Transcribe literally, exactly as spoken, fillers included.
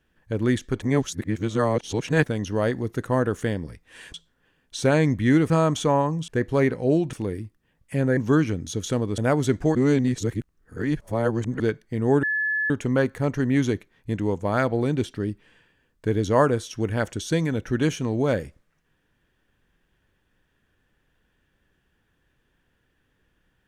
At least potentially things right with the Carter family. Sang beautiful time songs, they played Old Flea, and then versions of some of the, and that was important that in order to make country music into a viable industry, that his artists would have to sing in a traditional way.